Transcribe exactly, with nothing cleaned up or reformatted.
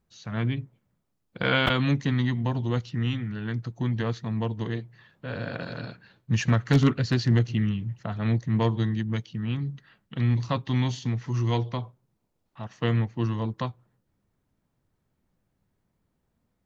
السنة دي. آه، ممكن نجيب برضه باك يمين، لأن أنت كوندي أصلا برضه إيه، آه، مش مركزه الأساسي باك يمين، فإحنا ممكن برضه نجيب باك يمين. إن خط النص مفهوش غلطة، حرفيا مفهوش غلطة.